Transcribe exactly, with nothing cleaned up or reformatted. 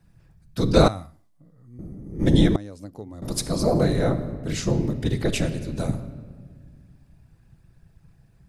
Туда мне моя знакомая подсказала, я пришел, мы перекачали туда